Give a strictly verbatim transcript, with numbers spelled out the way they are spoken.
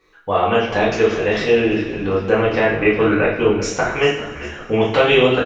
وعملت اكل وفي الاخر اللي قدامك يعني بياكل الاكل ومستحمل ومضطر يقول